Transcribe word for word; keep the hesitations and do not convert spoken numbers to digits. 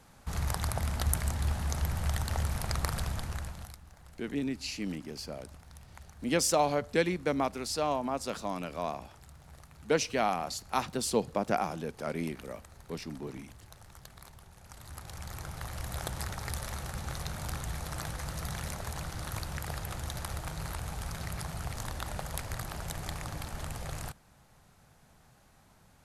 ببینید چی میگه سعدی. میگه صاحب دلی به مدرسه آمد ز خانقاه، بشکست عهد صحبت اهل طریق را، باشون برید.